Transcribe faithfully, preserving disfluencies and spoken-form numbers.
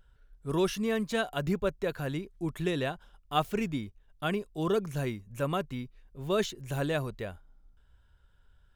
रोशनियांच्या अधिपत्याखाली उठलेल्या आफ्रिदी आणि ओरकझाई जमाती वश झाल्या होत्या.